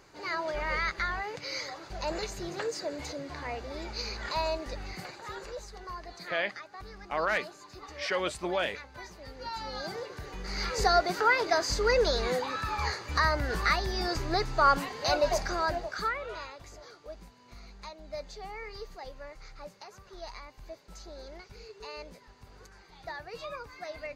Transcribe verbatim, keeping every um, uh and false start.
Now we're at our end of season swim team party, and since we swim all the time, okay. I thought it would be all right. nice to do Show us the way. The so before I go swimming, um, I use lip balm, and it's called Carmex, with, and the cherry flavor has S P F fifteen, and the original flavor